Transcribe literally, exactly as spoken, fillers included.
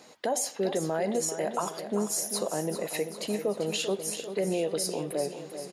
Das würde meines Erachtens zu einem effektiveren Schutz der Meeresumwelt